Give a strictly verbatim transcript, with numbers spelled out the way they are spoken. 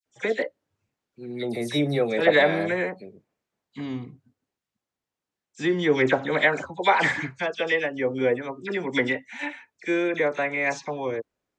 Phết đấy. Mình thấy gym nhiều người Thế tập là em mà. Ừm. Ừm. Gym nhiều người tập nhưng mà em lại không có bạn, cho nên là nhiều người nhưng mà cũng như một mình ấy. Cứ đeo tai nghe xong rồi